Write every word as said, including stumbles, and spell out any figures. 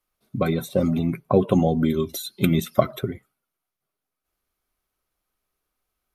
by assembling automobiles in his factory.